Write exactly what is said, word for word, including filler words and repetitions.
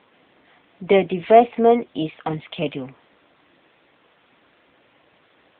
The divestment is on schedule.